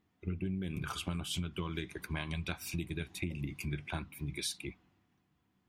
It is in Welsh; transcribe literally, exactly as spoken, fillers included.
Rydw i'n mynd achos mae'n noson Nadolig ac mae angen dathlu gyda'r teulu cyn i'r plant fynd i gysgu.